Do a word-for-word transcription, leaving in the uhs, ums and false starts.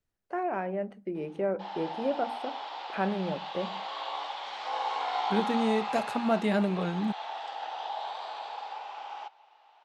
딸 아이한테도 얘기 얘기해봤어? 반응이 어때? 그러더니 딱 한마디 하는 건